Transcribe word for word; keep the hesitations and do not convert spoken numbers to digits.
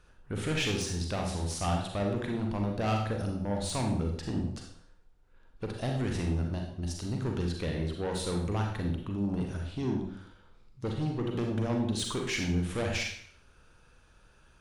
refreshes his dazzled sight by looking upon a darker and more sombre tint. But everything that met Mister Nickleby's gaze wore so black and gloomy a hue that he would have been beyond description refreshed.